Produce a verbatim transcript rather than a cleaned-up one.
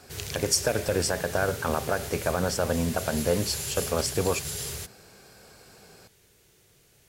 Aquests territoris de Qatar en la pràctica van esdevenir independents sota les tribus